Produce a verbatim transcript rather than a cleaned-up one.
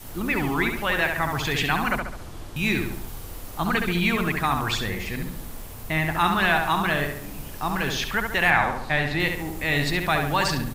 let me replay that conversation. I'm going to you. I'm going to be you in the conversation, and I'm going to I'm going to I'm going to script it out as if as if I wasn't